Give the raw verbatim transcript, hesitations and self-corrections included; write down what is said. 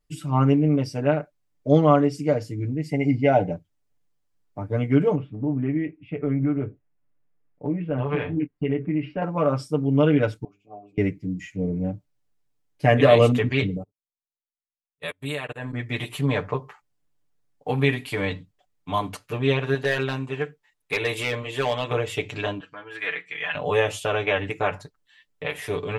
Hanenin mesela on hanesi gelse günde seni ihya eder. Bak hani görüyor musun? Bu bile bir şey öngörü. O yüzden çok Tabii. büyük kelepir işler var aslında bunlara biraz koşturmamız gerektiğini düşünüyorum ya. Kendi Ya alanım işte bir dışında. ya bir yerden bir birikim yapıp o birikimi mantıklı bir yerde değerlendirip geleceğimizi ona göre şekillendirmemiz gerekiyor. Yani o yaşlara geldik artık. Ya şu